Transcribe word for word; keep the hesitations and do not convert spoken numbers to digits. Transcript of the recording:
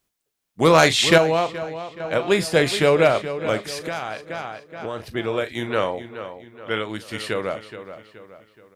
Will I show Will I up? Show up? At least I showed up. Like Scott wants me to let you know that at least he showed up.